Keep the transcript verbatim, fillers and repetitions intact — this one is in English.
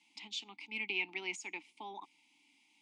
intentional community and really sort of full